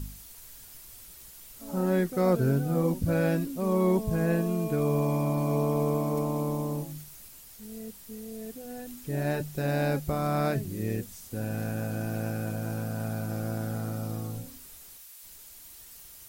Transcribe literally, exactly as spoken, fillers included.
I've got an open, open door. It didn't get there by itself.